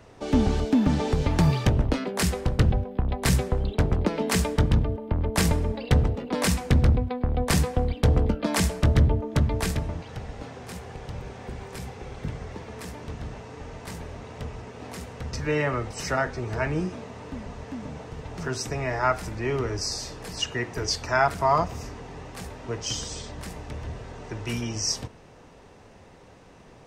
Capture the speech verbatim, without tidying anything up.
Today I'm extracting honey. First thing I have to do is scrape this cap off, which the bees